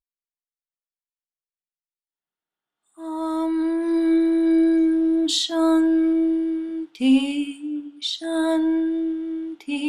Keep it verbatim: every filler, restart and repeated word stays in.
Om Shanti Shanti